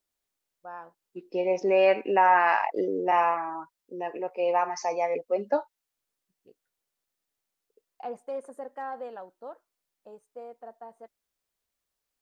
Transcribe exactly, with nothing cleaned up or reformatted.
Wow. ¿Y quieres leer la, la, la- lo que va más allá del cuento? Este es acerca del autor. Este trata acerca